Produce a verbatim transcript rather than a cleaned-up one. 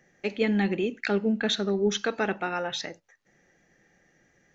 sec i ennegrit que algun caçador busca per apagar la set.